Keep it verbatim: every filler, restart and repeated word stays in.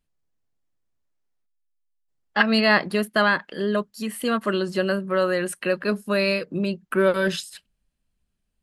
Amiga, yo estaba loquísima por los Jonas Brothers. Creo que fue mi crush